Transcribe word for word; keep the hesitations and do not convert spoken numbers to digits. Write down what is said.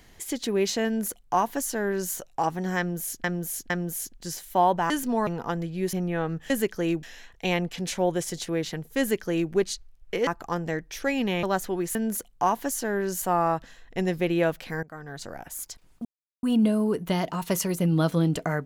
situations, officers oftentimes just fall back is more on the use continuum physically and control the situation physically, which is back on their training. Less what we send officers saw in the video of Karen Garner's arrest. We know that officers in Loveland are